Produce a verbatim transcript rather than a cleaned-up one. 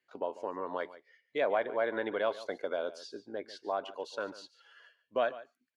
Cobalt Former. I'm like, yeah, why, why didn't anybody else think of that? It's, it makes logical sense. But